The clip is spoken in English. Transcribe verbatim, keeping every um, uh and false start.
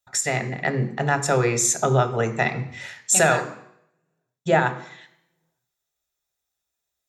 in, and, and that's always a lovely thing. So, yeah. yeah.